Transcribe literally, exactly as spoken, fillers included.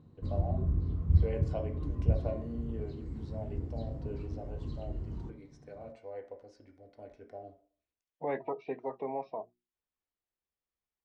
Les parents, tu vas être avec toute la famille, euh, les cousins, les tantes, euh, les arrière-tantes, des trucs, et cetera. Tu vois, et pas passer du bon temps avec les parents. Ouais, exact- c'est exactement ça.